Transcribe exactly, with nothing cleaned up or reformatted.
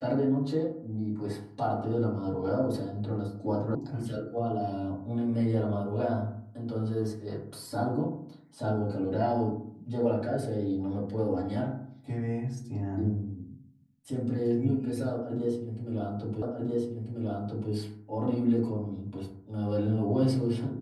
tarde noche y pues parte de la madrugada, o sea, entro a las cuatro y Puta. salgo a la una y media de la madrugada. Entonces eh, pues, salgo, salgo calorado, llego a la casa y no me puedo bañar. Qué bestia. Y siempre es muy pesado. Al día siguiente me levanto, pues, al día siguiente me levanto pues horrible con, pues me duelen los huesos.